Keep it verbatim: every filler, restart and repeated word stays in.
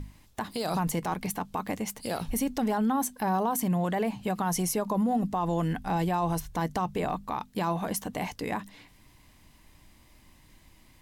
Kansi tarkistaa paketista. Joo. Ja sitten on vielä nas, äh, lasinuudeli, joka on siis joko mungpavun äh, jauhosta tai tapioca-jauhoista tehtyjä.